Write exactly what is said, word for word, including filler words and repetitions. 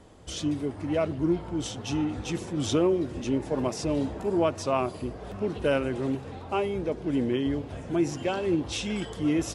É possível criar grupos de difusão de informação por WhatsApp, por Telegram, ainda por e-mail, mas garantir que esse